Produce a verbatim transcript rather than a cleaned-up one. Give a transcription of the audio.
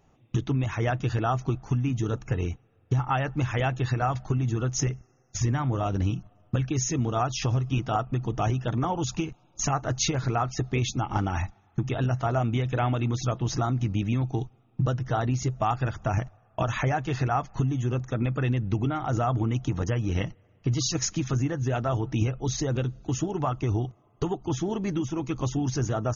जो तुम में हया के खिलाफ कोई खुली जुरत करे। यहाँ आयत में हया के खिलाफ खुली जुरत से जिना मुराद नहीं, बल्कि इससे मुराद शौहर की इताअत में कोताही करना और उसके साथ अच्छे अखलाक से पेश न आना है, क्योंकि अल्लाह ताला अंबिया किराम अलैहिस्सलाम की बीवियों को बदकारी से पाक रखता है। और हया के खिलाफ खुली जुरत करने पर इन्हें दुगना अजाब होने की वजह यह है कि जिस शख्स की फजीलत ज्यादा होती है उससे अगर कसूर वाक़े हो तो वो कसूर भी दूसरों के कसूर से ज्यादा